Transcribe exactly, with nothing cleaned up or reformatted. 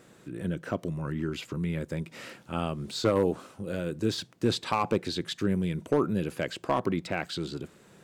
in a couple more years for me, I think. Um, so uh, this this topic is extremely important. It affects property taxes. It